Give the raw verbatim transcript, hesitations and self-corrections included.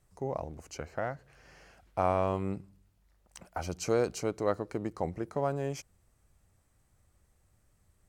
alebo v Čechách. Um, a že čo je, čo je tu ako keby komplikovanejšie?